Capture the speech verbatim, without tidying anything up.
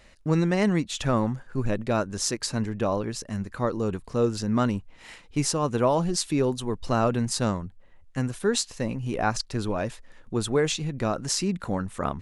When the man reached home, who had got the six hundred dollars and the cartload of clothes and money, he saw that all his fields were plowed and sown, and the first thing he asked his wife was where she had got the seed corn from.